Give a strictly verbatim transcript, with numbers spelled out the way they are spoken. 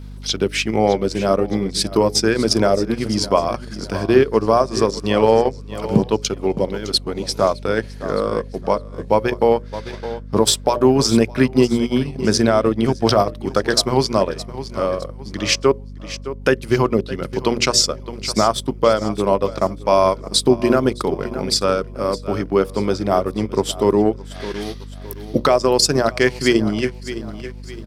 především o mezinárodní situaci, mezinárodních výzvách. Tehdy od vás zaznělo, a bylo to před volbami ve Spojených státech, oba, obavy o rozpadu, zneklidnění mezinárodního pořádku, tak jak jsme ho znali. Když to, když to teď vyhodnotíme, po tom čase, s nástupem Donalda Trumpa, s tou dynamikou, jak on se pohybuje v tom mezinárodním prostoru, ukázalo se nějaké chvění?